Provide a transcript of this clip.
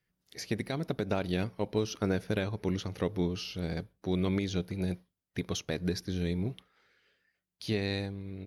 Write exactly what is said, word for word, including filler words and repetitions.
Σχετικά με τα πεντάρια, όπως ανέφερα, έχω πολλούς ανθρώπους ε, που νομίζω ότι είναι τύπος πέντε στη ζωή μου και